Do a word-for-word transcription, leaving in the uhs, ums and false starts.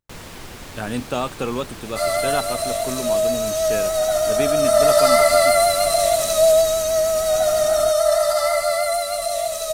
يعني انت اكتر الوقت بتبقى في الشارع، فاكلك كله معظمه من الشارع، ده بيه بالنسبه لك انضف.